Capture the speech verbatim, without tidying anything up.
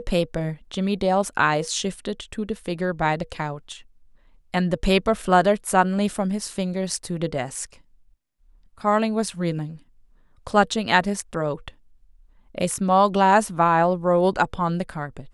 paper, Jimmie Dale's eyes shifted to the figure by the couch, and the paper fluttered suddenly from his fingers to the desk. Carling was reeling, clutching at his throat. A small glass vial rolled upon the carpet.